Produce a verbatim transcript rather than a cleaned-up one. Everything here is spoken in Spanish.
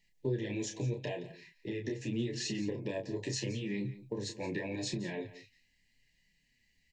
podríamos como tal eh, definir si en verdad lo que se mide corresponde a una señal